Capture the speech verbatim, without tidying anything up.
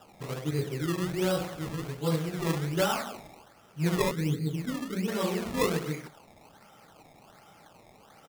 a partir de experiencias, que se pone mucha humildad, mucha experiencia. Si tú primero esto de que